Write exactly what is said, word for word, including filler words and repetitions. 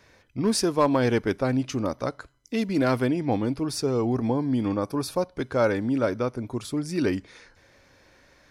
Nu se va mai repeta niciun atac? Ei bine, a venit momentul să urmăm minunatul sfat pe care mi l-ai dat în cursul zilei.